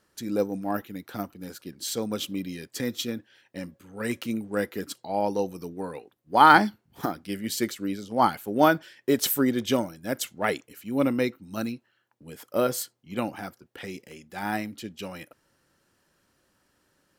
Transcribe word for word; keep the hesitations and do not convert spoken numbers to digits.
multi-level marketing company that's getting so much media attention and breaking records all over the world. Why? I'll give you six reasons why. For one, it's free to join. That's right. If you want to make money with us, you don't have to pay a dime to join us.